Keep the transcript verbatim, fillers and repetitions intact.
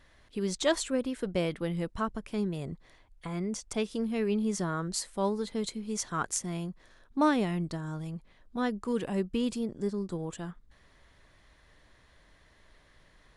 He was just ready for bed when her papa came in, and, taking her in his arms, folded her to his heart, saying, "My own darling, my good, obedient little daughter."